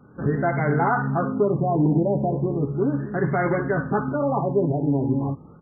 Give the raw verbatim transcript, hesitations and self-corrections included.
फेटा काढला, अक्षरशः विग्रहासारखे बसली आणि साहेबांच्या सत्काराला हजर झाली माझी मात.